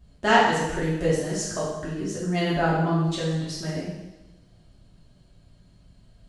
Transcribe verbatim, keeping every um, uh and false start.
That is a pretty business, called the bees, and ran about among each other in dismay.